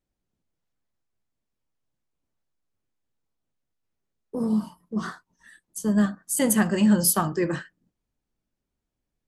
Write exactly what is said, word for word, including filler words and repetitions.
哇哇，真的，现场肯定很爽，对吧？